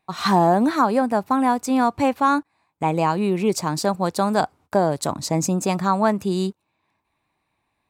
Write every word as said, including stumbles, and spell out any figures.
很好用的芳疗精油配方来疗愈日常生活中的各种身心健康问题。